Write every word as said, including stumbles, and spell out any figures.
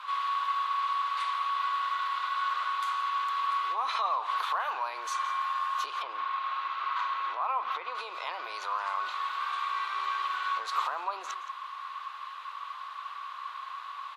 Whoa, Kremlings. And a lot of video game enemies around. There's Kremlings.